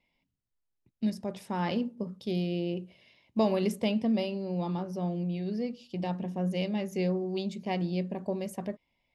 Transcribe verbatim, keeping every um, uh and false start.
no Spotify, porque, bom, eles têm também o Amazon Music que dá para fazer, mas eu indicaria para começar